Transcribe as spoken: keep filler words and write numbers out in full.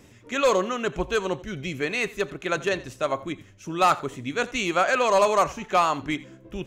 che loro non ne potevano più di Venezia perché la gente stava qui sull'acqua e si divertiva, e loro a lavorare sui campi, tutti